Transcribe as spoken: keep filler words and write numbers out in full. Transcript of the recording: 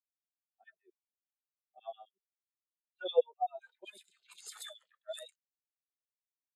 I do. Um, so uh, twenty fifteen, right?